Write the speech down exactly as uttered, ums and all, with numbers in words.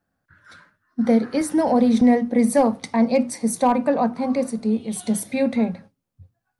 There is no original preserved and its historical authenticity is disputed.